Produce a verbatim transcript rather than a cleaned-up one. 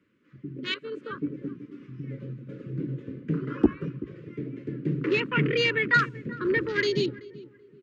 ये फट रही है बेटा, हमने फोड़ी नहीं।